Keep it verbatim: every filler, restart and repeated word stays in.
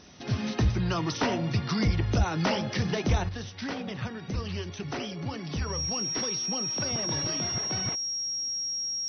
Phenomenal song degree to find me, cause I got this dream and one hundred billion to be. One Europe, one place, one family.